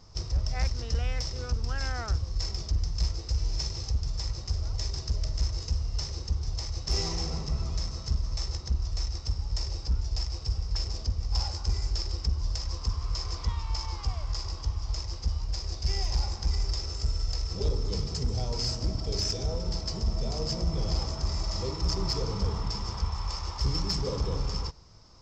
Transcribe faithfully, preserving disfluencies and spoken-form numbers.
Acme last year's winner. Welcome to How Sweet the Sound two thousand nine. Ladies and gentlemen, please welcome